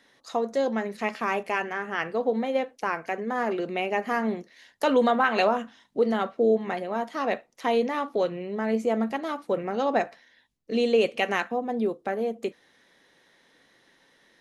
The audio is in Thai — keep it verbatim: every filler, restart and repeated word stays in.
คัลเชอร์ มันคล้าย ๆ กัน อาหารก็คงไม่ได้ต่างกันมาก หรือแม้กระทั่ง ก็รู้มาบ้างแหละว่า อุณหภูมิ หมายถึงว่า ถ้าแบบไทยหน้าฝน มาเลเซียมันก็หน้าฝน มันก็แบบ relate กันน่ะ เพราะมันอยู่ประเทศติด